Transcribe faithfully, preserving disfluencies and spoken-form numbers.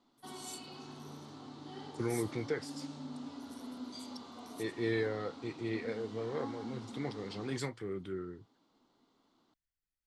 selon le contexte. Et, et, euh, et, et, euh, bah, voilà, moi, moi, justement, j'ai j'ai un exemple de,